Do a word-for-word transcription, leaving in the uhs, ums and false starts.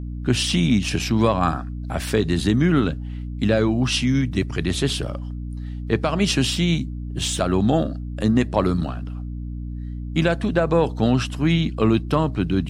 que si ce souverain a fait des émules, il a aussi eu des prédécesseurs. Et parmi ceux-ci, Salomon n'est pas le moindre. Il a tout d'abord construit le temple de